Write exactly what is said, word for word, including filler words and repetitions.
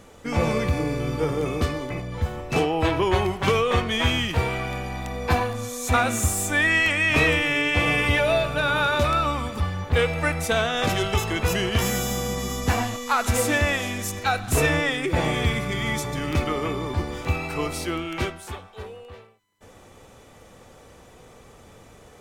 All over me, I see your love. Every time you look at me, I taste, I taste your love. 'Cause your lips are